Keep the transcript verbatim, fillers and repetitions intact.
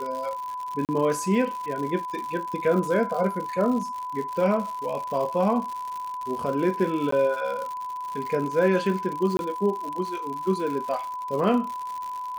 بالمواسير، يعني جبت جبت كنزات، عارف الكنز، جبتها وقطعتها وخليت الكنزايه، شلت الجزء اللي فوق والجزء والجزء اللي تحت، تمام.